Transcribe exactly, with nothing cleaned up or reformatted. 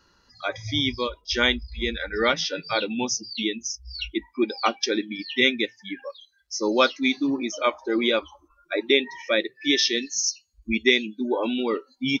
had fever, joint pain, and rash and other muscle pains, it could actually be dengue fever. So what we do is after we have identified the patients, we then do a more detailed